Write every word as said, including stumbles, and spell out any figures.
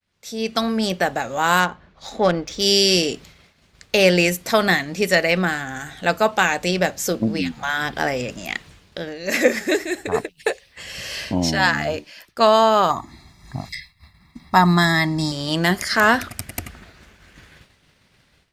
ที่ต้องมีแต่แบบว่าคนที่เอลิสเท่านั้นที่จะได้มาแล้วก็ปาร์ตี้แบบสุดอืเหวี่ยงมมากอะไรอย่างเงี้ยเออ ครับอืใช่มก็ครับประมาณนี้นะคะ